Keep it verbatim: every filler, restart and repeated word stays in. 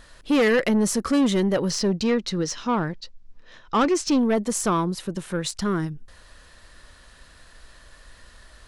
Here, in the seclusion that was so dear to his heart, Augustine read the Psalms for the first time.